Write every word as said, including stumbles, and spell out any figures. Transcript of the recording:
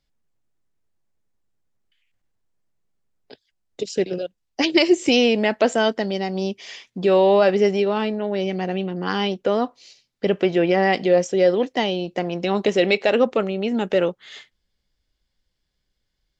Yo soy la Sí, me ha pasado también a mí. Yo a veces digo, ay, no voy a llamar a mi mamá y todo, pero pues yo ya, yo ya estoy adulta y también tengo que hacerme cargo por mí misma, pero